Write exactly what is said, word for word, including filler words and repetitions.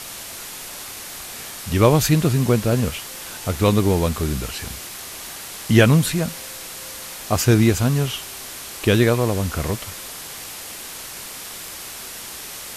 Llevaba ciento cincuenta años actuando como banco de inversión. Y anuncia hace diez años que ha llegado a la bancarrota.